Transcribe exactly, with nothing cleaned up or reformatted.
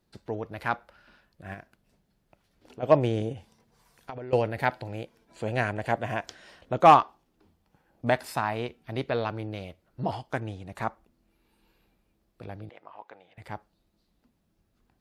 สปรูตนะครับนะฮะแล้วก็มีอะบาโลนนะครับตรงนี้สวยงามนะครับนะฮะแล้วก็แบ็กไซด์อันนี้เป็นลามิเนตมอฮอกกานีนะครับเป็นลามิเนตมอฮอกกานีนะครับ